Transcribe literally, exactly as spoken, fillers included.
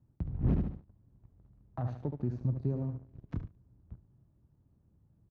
А что ты смотрела?